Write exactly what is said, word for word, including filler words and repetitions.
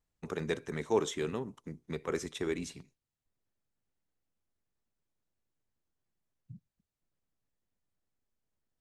comprenderte mejor, ¿sí o no? Me parece chéverísimo.